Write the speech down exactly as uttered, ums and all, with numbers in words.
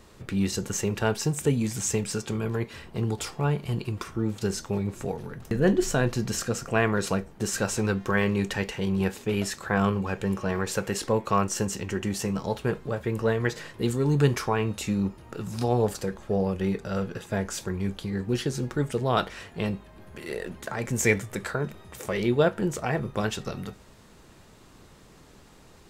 be used at the same time since they use the same system memory, and we'll try and improve this going forward. They then decided to discuss glamours, like discussing the brand new Titania Phase Crown weapon glamours that they spoke on since introducing the ultimate weapon glamours. They've really been trying to evolve their quality of effects for new gear, which has improved a lot, and I can say that the current Faye weapons, I have a bunch of them. The